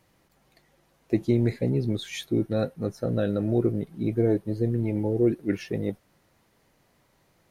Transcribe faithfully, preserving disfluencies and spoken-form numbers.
Такие механизмы существуют на национальном уровне и играют незаменимую роль в решении проблем.